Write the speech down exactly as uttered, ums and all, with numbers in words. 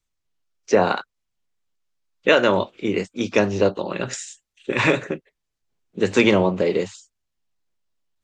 じゃあ、いや、でもいいです。いい感じだと思います。じゃあ次の問題です。